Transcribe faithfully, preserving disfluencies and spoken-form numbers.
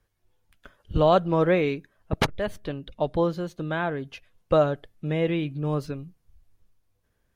Lord Moray, a Protestant, opposes the marriage, but Mary ignores him.